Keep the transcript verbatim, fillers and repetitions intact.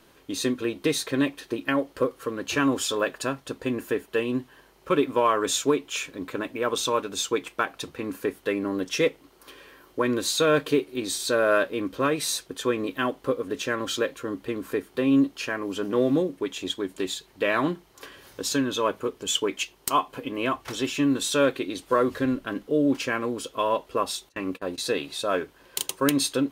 You simply disconnect the output from the channel selector to pin fifteen, put it via a switch and connect the other side of the switch back to pin fifteen on the chip. When the circuit is uh, in place between the output of the channel selector and pin fifteen, channels are normal, which is with this down. As soon as I put the switch up in the up position, the circuit is broken and all channels are plus ten K C. So for instance,